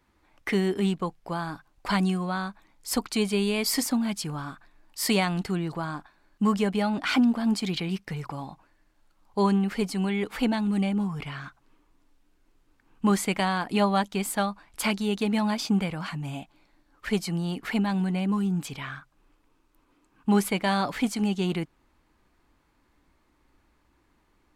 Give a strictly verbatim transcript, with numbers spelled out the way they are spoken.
그 의복과 관유와 속죄제의 수송아지와 수양 둘과 무교병 한 광주리를 이끌고 온 회중을 회막문에 모으라. 모세가 여호와께서 자기에게 명하신 대로 하매 회중이 회막문에 모인지라. 모세가 회중에게 이르